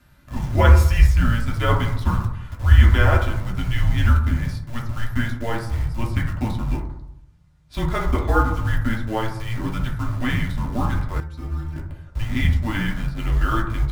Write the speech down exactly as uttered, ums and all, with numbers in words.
Y C series has now been sort of reimagined with a new interface with three-phase Y C. So let's take a closer look. So kind of the heart of three-phase Y C are the different waves or organ types that are in it. The H wave is an American